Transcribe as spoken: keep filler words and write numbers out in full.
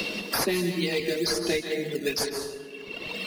San Diego State University.